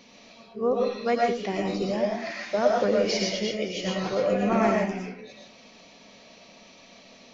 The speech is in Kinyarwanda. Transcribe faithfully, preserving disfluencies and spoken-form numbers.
bo bagitangira bakoresheje ijambo Imana